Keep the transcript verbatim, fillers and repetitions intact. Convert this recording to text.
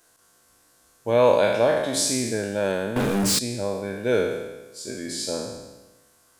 Well, I'd like to see the land and see how they live, said his son.